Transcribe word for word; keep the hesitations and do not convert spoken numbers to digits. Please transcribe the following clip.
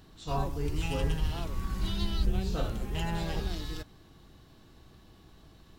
Softly and sway. Suddenly.